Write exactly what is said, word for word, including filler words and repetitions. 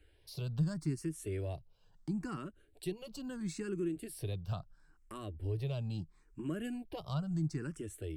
శ్రద్ధగా చేసే సేవ, ఇంకా చిన్న చిన్న విషయాల గురించి శ్రద్ధ ఆ భోజనాన్ని మరింత ఆనందించేలా చేస్తాయి.